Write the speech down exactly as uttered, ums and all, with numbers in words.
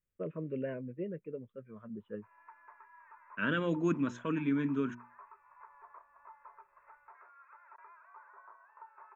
الحمد لله يا عم، فينك كده مختفي محدش شايف؟ انا موجود مسحول اليومين دول.